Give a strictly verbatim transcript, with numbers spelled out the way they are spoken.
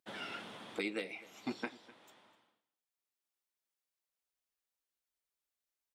Be there.